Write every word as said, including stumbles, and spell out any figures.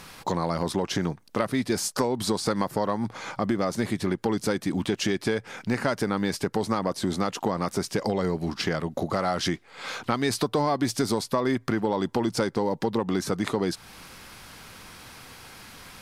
konalého zločinu. Trafíte stĺp so semaforom, aby vás nechytili policajti, utečiete, necháte na mieste poznávaciu značku a na ceste olejovú čiaru ku garáži. Namiesto toho, aby ste zostali, privolali policajtov a podrobili sa dýchovej